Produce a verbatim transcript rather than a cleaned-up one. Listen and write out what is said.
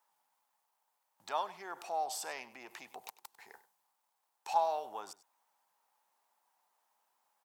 Don't hear Paul saying be a people here. Paul was